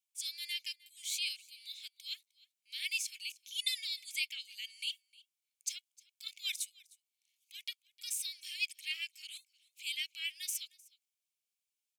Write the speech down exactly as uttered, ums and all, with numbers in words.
जमानाका कुर्सीहरूको महत्त्व मानिसहरूले किन नबुझेका होलान् नि? छक्क पर्छु। पटक्क सम्भावित ग्राहकहरू फेला पार्न सक्छ।